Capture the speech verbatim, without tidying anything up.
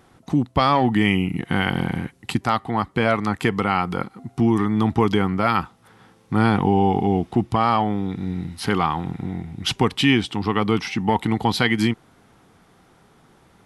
culpar alguém é, que está com a perna quebrada por não poder andar, né? ou, ou culpar um, um, sei lá, um, um esportista, um jogador de futebol que não consegue desempenhar